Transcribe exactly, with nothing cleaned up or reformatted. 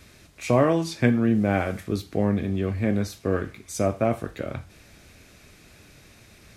Charles Henry Madge was born in Johannesburg, South Africa.